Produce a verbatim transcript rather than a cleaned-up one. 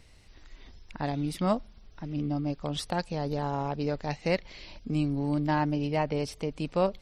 Ahora mismo a mí no me consta que haya habido que hacer ninguna medida de este tipo